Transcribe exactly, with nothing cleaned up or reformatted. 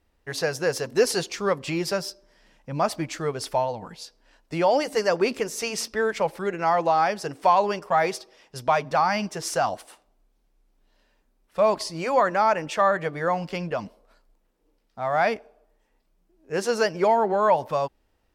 Peter says this, if this is true of Jesus, it must be true of his followers. The only thing that we can see spiritual fruit in our lives and following Christ is by dying to self. Folks, you are not in charge of your own kingdom. All right? This isn't your world, folks.